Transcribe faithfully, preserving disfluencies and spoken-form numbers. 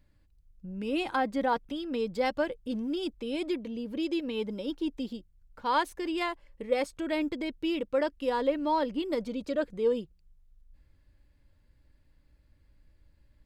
में अज्ज रातीं मेजै पर इन्नी तेज डलीवरी दी मेद नेईं कीती ही, खास करियै रैस्टोरैंट दे भीड़ भड़क्के आह्‌ले म्हौल गी नजरी च रखदे होई।